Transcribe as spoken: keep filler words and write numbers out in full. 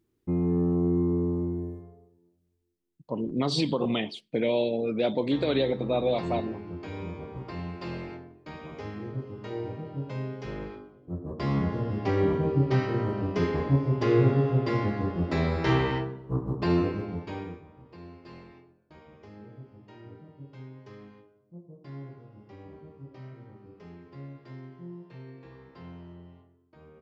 Por- no sé si por un mes, pero de a poquito habría que tratar de bajarlo.